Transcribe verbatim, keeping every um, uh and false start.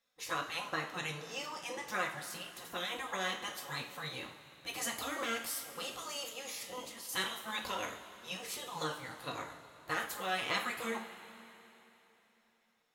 Shopping by putting you in the driver's seat to find a ride that's right for you. Because at CarMax, we believe you shouldn't just settle for a car. You should love your car. That's why every car...